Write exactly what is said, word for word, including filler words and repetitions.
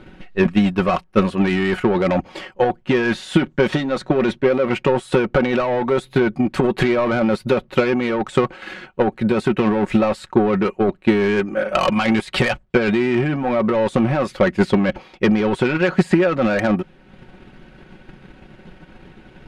vid vatten som det ju är frågan om. Och eh, superfina skådespelare förstås. Pernilla August, två, tre av hennes döttrar är med också. Och dessutom Rolf Lassgård och eh, ja, Magnus Krepper. Det är hur många bra som helst faktiskt som är, är med. Och så är det regisserad den här händelsen.